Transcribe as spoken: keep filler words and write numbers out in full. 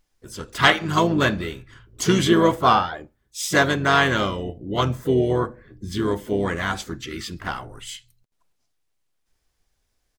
It's a Titan Home Lending, two oh five, seven nine zero, one four zero four, and ask for Jason Powers.